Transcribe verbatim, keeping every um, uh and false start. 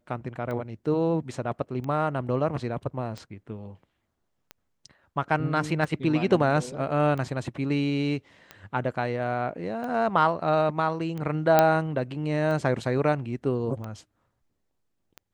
kantin karyawan itu bisa dapat lima enam dolar masih dapat Mas gitu. Makan nasi-nasi pilih gitu Mas. Uh, uh, nasi-nasi pilih. Ada kayak ya mal, uh, maling, rendang, dagingnya, sayur-sayuran gitu Mas.